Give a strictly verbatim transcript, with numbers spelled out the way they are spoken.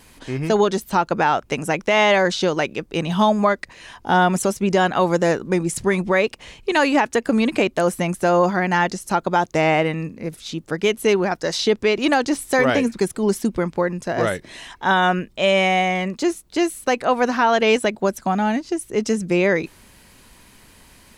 Mm-hmm. So we'll just talk about things like that, or she'll like if any homework um, is supposed to be done over the maybe spring break. You know, you have to communicate those things. So her and I just talk about that, and if she forgets it, we have to ship it. You know, just certain right. things, because school is super important to us. Right. Um, and just just like over the holidays, like what's going on. It just it just varied.